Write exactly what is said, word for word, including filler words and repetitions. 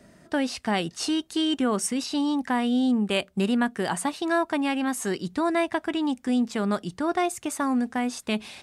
都医師会地域医療推進委員会委員で練馬区旭ヶ丘にあります伊藤内科クリニック院長の伊藤大輔さんをお迎えして、